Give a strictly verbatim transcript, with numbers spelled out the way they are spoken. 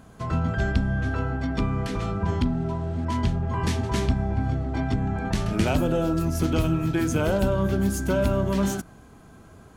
La Madone se donne des airs de mystère dans la